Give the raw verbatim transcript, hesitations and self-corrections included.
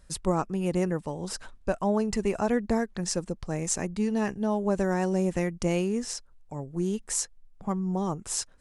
brought me at intervals, but owing to the utter darkness of the place, I do not know whether I lay there days, or weeks, or months,